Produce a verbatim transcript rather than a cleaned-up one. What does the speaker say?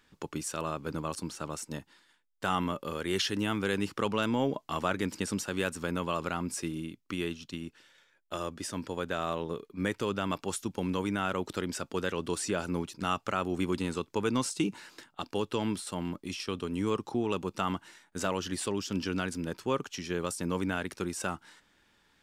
popísala, venoval som sa vlastne tam riešeniam verejných problémov a v Argentíne som sa viac venoval v rámci PhD, by som povedal, metódam a postupom novinárov, ktorým sa podarilo dosiahnuť nápravu, vyvodenie zodpovednosti. A potom som išiel do New Yorku, lebo tam založili Solution Journalism Network, čiže vlastne novinári, ktorí sa